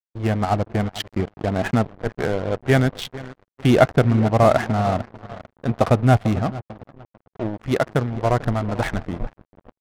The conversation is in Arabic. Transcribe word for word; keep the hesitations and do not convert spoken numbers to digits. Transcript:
يانا على بيانيتش كتير، يعني احنا بيانيتش في اكثر من مباراة احنا انتقدناه فيها، وفي اكثر من مباراة كمان مدحنا فيها.